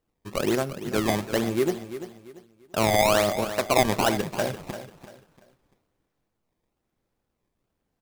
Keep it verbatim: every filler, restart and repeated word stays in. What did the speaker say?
تقريبا ده اللي هنحتاج نجيبه اه طبعا نتعلم.